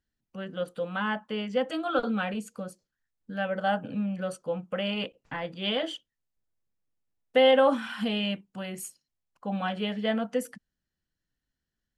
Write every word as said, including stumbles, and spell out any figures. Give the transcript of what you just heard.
Pues los tomates, ya tengo los mariscos. La verdad, mm, los compré ayer, pero eh, pues como ayer ya no te escribí,